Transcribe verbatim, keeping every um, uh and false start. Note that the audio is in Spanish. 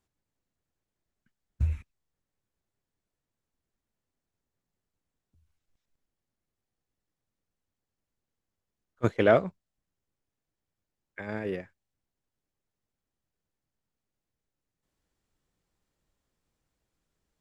¿Congelado? Ah, ya.